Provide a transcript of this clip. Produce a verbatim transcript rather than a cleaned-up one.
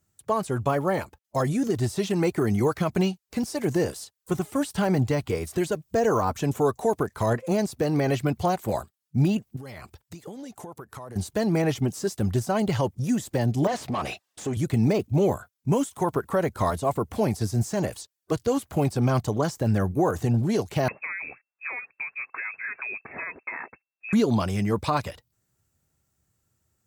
Sponsored by Ramp. Are you the decision maker in your company? Consider this. For the first time in decades, there's a better option for a corporate card and spend management platform. Meet Ramp, the only corporate card and spend management system designed to help you spend less money so you can make more. Most corporate credit cards offer points as incentives, but those points amount to less than their worth in real cash. Real money in your pocket.